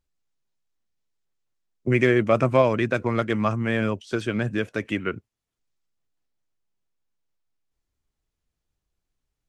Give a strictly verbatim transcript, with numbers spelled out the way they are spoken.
Mi creepypasta favorita con la que más me obsesioné es Jeff the Killer.